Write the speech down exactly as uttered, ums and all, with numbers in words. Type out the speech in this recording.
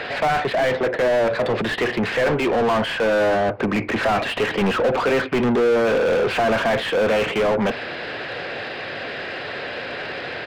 De vraag is eigenlijk, uh, het gaat over de stichting Ferm, die onlangs uh, publiek-private stichting is opgericht binnen de uh, veiligheidsregio met